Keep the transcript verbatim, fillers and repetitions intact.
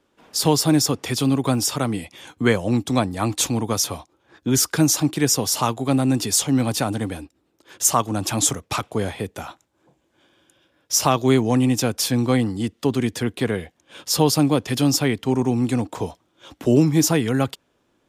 서산에서 대전으로 간 사람이 왜 엉뚱한 양청으로 가서 으슥한 산길에서 사고가 났는지 설명하지 않으려면 사고 난 장소를 바꿔야 했다. 사고의 원인이자 증거인 이 또돌이 들깨를 서산과 대전 사이 도로로 옮겨놓고 보험회사에 연락해